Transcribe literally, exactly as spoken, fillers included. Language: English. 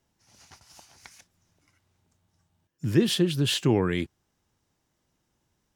This is the story